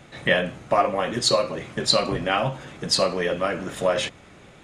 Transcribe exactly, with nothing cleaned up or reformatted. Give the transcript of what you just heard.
And bottom line, it's ugly. It's ugly now. It's ugly at night with flashing